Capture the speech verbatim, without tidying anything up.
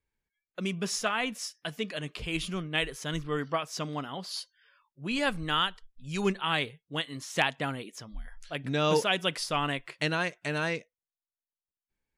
I mean, besides, I think, an occasional night at Sunny's where we brought someone else, we have not, you and I went and sat down and ate somewhere. Like, no, besides, like, Sonic. And I, and I,